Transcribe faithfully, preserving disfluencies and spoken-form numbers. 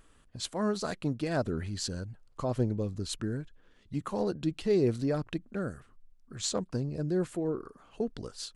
"As far as I can gather," he said, coughing above the spirit, "you call it decay of the optic nerve, or something, and therefore hopeless."